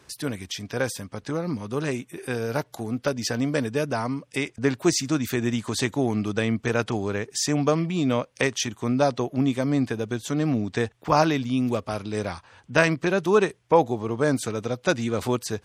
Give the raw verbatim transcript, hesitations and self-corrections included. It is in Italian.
questione che ci interessa in particolar modo, lei eh, racconta di Salimbene de Adam e del quesito di Federico secondo da imperatore: se un bambino è circondato unicamente da persone mute, quale lingua parlerà? Da imperatore poco propenso alla trattativa, forse